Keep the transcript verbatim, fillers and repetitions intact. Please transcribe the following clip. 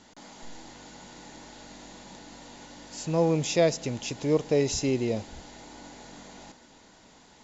с новым счастьем четвертая серия